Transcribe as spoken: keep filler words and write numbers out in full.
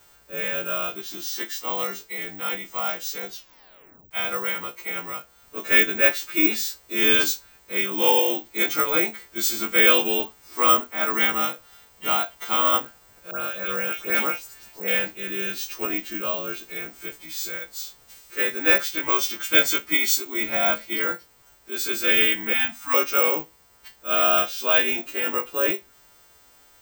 And uh, this is six dollars and ninety-five cents. Adorama camera. Okay, the next piece is a Lowell Interlink. This is available from Adorama dot com, uh, Adorama camera, and it is twenty-two dollars and fifty cents. Okay, the next and most expensive piece that we have here, this is a Manfrotto uh, sliding camera plate.